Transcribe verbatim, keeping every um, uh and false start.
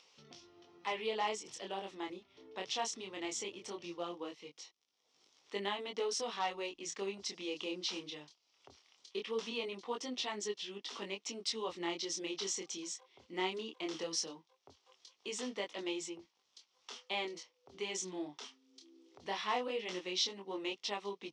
I realize it's a lot of money, but trust me when I say it'll be well worth it. The Naimedoso Highway is going to be a game changer. It will be an important transit route connecting two of Niger's major cities, Niamey and Dosso. Isn't that amazing? And there's more. The highway renovation will make travel between